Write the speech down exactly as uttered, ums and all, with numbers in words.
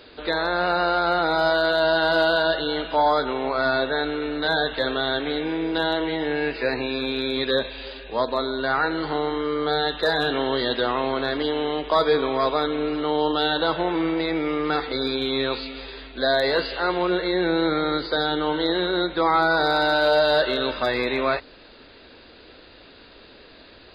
قالوا آذنا كما منا من شهيد وضل عنهم ما كانوا يدعون من قبل وظنوا ما لهم من محيص لا يسأم الإنسان من دعاء الخير